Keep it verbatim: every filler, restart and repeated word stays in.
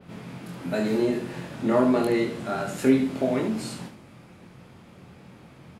But you need normally uh, three points